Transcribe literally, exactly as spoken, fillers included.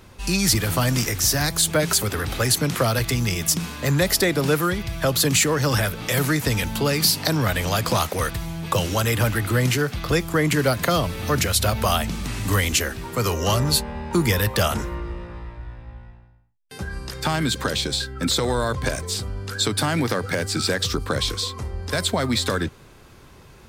Easy to find the exact specs for the replacement product he needs. And next day delivery helps ensure he'll have everything in place and running like clockwork. Call one eight hundred Grainger, click Grainger dot com, or just stop by. Grainger, for the ones who get it done. Time is precious, and so are our pets. So time with our pets is extra precious. That's why we started